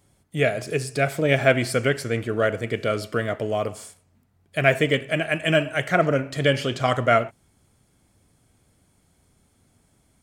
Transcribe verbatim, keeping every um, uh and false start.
Yeah, it's, it's definitely a heavy subject. So I think you're right. I think it does bring up a lot of, and I think it, and, and, and I kind of want to tangentially talk about